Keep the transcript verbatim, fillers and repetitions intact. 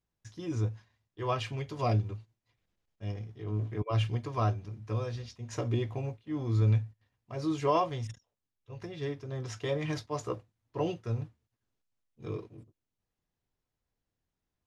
pesquisa, eu acho muito válido, né? Eu, eu acho muito válido. Então a gente tem que saber como que usa, né? Mas os jovens não tem jeito, né? Eles querem a resposta pronta, né? Eu-